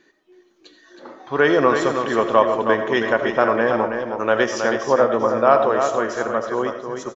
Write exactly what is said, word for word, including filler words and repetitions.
Pure io non soffrivo troppo, benché il capitano Nemo non avesse ancora domandato ai suoi serbatoi su